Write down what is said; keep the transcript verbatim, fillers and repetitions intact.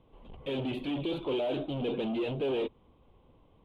El Distrito Escolar Independiente de